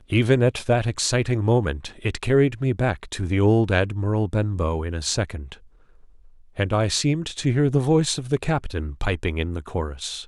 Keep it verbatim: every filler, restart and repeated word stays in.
Even at that exciting moment, it carried me back to the old Admiral Benbow in a second, and I seemed to hear the voice of the captain piping in the chorus.